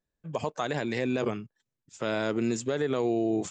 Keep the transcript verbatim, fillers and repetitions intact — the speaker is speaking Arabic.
بحط عليها اللي هي اللبن. فبالنسبة لي لو